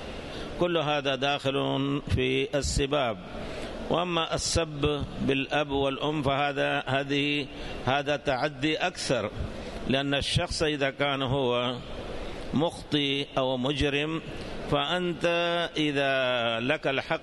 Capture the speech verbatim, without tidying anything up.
كل هذا داخل في السباب. وأما السب بالأب والأم فهذا هذه هذا تعدي أكثر، لأن الشخص إذا كان هو مخطئ أو مجرم فأنت إذا لك الحق